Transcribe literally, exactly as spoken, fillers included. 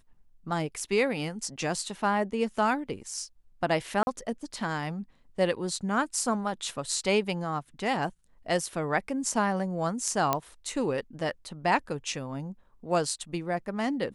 My experience justified the authorities, but I felt at the time that it was not so much for staving off death as for reconciling oneself to it that tobacco chewing was to be recommended.